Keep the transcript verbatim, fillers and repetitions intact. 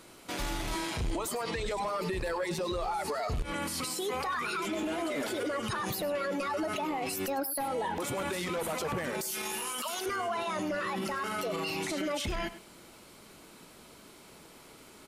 What's one thing your mom did that raised your little eyebrow? She thought having me to keep my pops around. Now look at her, still solo. What's one thing you know about your parents? Ain't no way I'm not adopted, because my parents...